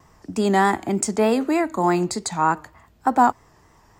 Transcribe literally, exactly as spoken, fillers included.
Dina, and today we are going to talk about